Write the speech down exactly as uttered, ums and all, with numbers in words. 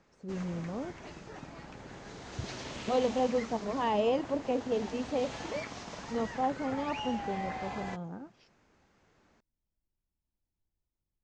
Sí, ¿no? O le preguntamos a él, porque si él dice no pasa nada, pues entonces no pasa nada.